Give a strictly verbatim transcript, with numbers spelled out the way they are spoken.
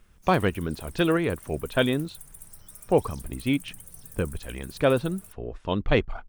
five regiments artillery at four battalions, four companies each, the battalion skeleton, fourth on paper.